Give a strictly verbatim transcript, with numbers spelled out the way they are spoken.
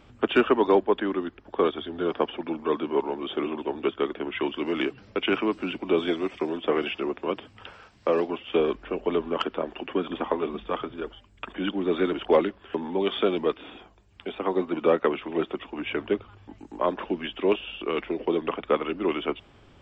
რაც შეეხება გაუპატიურებით ბუქარესტის იმდენად აბსურდულ ბრალდებარ, რომელზეც რეზოლუტა უნდა გაკეთება შეუძლებელია. რაც შეეხება ფიზიკურ დაზიანებებს, რომელიც აღენიშნებათ მათ, როგორც ჩვენ ყველამ ნახეთ ამ თხუთმეტ წლის ახალგაზრდას სახელი აქვს ფიზიკური დაზიანების კვალი. მოგეხსენებათ ეს ახალგაზრდები დააკავეს ჟურნალისტთა ჩხუბის შემდეგ. ამ ჩხუბის დროს ჩვენ ყველამ ნახეთ კადრები, როდესაც